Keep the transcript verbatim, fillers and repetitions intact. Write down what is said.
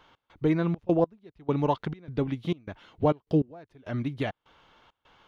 بين المفوضية والمراقبين الدوليين والقوات الأمنية.